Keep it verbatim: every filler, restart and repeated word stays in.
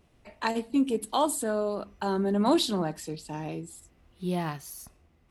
I think it's also um, an emotional exercise. Yes.